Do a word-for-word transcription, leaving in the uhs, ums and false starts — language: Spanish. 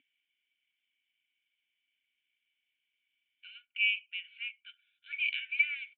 Ok, perfecto. Oye, había